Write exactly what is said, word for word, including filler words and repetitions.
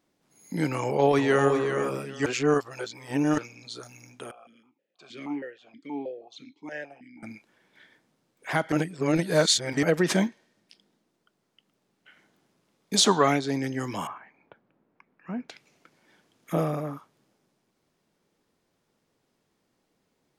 you know, all your, uh, your reserves and innertions and uh, desires and goals and planning and happiness, learning, yes, and everything is arising in your mind, right? Uh,